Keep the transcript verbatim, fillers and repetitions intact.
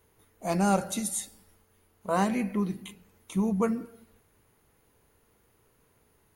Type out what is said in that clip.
Anarchists rallied to the Cuban